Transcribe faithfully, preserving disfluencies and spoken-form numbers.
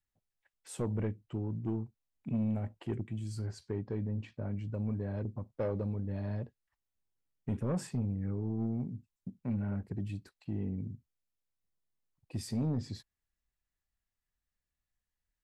sobretudo naquilo que diz respeito à identidade da mulher, o papel da mulher. Então, assim, eu né, acredito que, que sim, nesses